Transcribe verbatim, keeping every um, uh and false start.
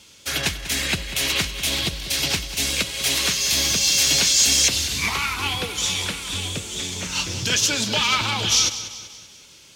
My house. This is my house.